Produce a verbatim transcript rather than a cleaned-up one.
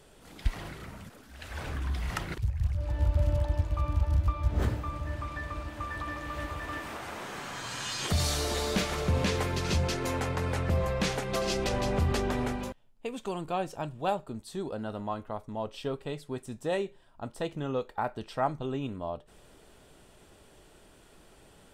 Hey, what's going on guys, and welcome to another Minecraft mod showcase, where today I'm taking a look at the trampoline mod.